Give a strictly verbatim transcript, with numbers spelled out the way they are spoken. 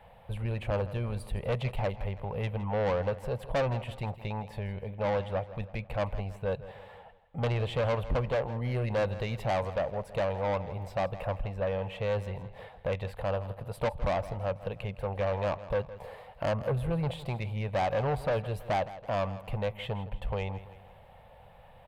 was really trying to do was to educate people even more. And it's it's quite an interesting thing to acknowledge, like with big companies, that many of the shareholders probably don't really know the details about what's going on inside the companies they own shares in. They just kind of look at the stock price and hope that it keeps on going up. But um, it was really interesting to hear that, and also just that um, connection between